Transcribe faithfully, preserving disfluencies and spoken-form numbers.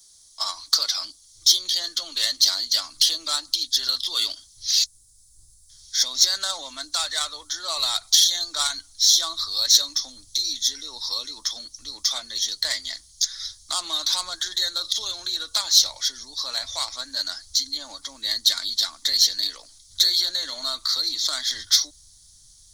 啊课程。今天重点讲一讲天干地支的作用。首先呢，我们大家都知道了天干相合相冲，地支六合六冲六穿这些概念。那么它们之间的作用力的大小是如何来划分的呢？今天我重点讲一讲这些内容。这些内容呢，可以算是初